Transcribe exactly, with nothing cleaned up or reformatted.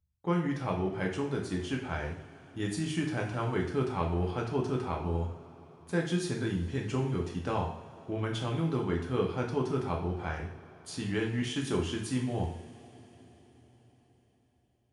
关于塔罗牌中的节制牌，也继续谈谈韦特塔罗和透特塔罗。在之前的影片中有提到，我们常用的韦特和透特塔罗牌起源于十九世纪末。